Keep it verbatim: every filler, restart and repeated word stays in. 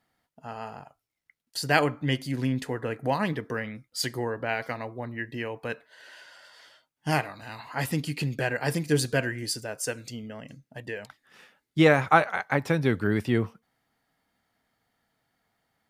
Uh, so that would make you lean toward like wanting to bring Segura back on a one-year deal, but I don't know. I think you can better. I think there's a better use of that seventeen million. I do. Yeah, I, I tend to agree with you.